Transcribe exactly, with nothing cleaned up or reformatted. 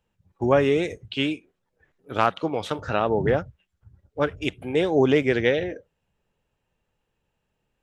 हुआ ये कि रात को मौसम खराब हो गया और इतने ओले गिर गए